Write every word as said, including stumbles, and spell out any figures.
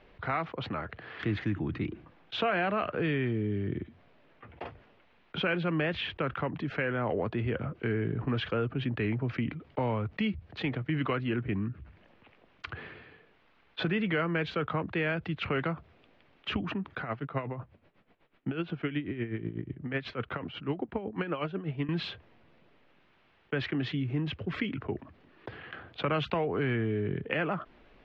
kaffe og snak. Det er en skide god idé. Så er der... Øh, så er det så Match punktum com, de falder over det her, øh, hun har skrevet på sin datingprofil. Og de tænker, vi vil godt hjælpe hende. Så det, de gør, Match punktum com, det er, at de trykker tusind kaffekopper med selvfølgelig øh, Match punktum coms logo på, men også med hendes, hvad skal man sige, hendes profil på. Så der står øh, alder,